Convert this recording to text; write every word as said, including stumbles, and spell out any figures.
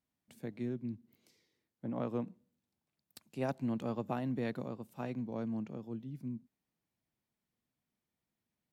vergilben, wenn eure Gärten und eure Weinberge, eure Feigenbäume und eure Oliven